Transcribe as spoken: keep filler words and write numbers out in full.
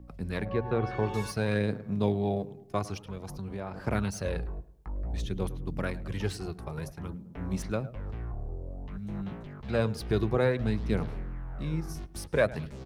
енергията, разхождам се много, това също ме възстановява, храня се, мисля, че доста добре, грижа се за това, наистина мисля, гледам да спя добре и медитирам и с приятели.